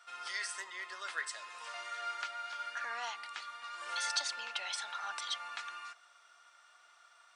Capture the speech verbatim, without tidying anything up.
Use the new delivery terminal. Correct. Is it just me or do I sound haunted?